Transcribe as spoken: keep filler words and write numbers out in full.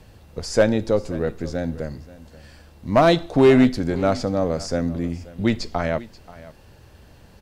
a senator to represent them. My query to the National Assembly, which I have